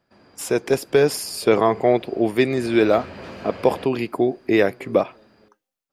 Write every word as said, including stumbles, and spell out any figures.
Cette espèce se rencontre au Venezuela, à Porto Rico et à Cuba.